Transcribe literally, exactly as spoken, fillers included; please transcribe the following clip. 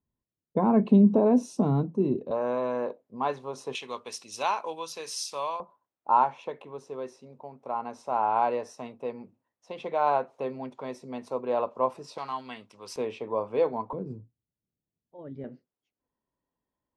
Cara, que interessante. É, mas você chegou a pesquisar ou você só acha que você vai se encontrar nessa área sem ter, sem chegar a ter muito conhecimento sobre ela profissionalmente? Você chegou a ver alguma coisa? Olha.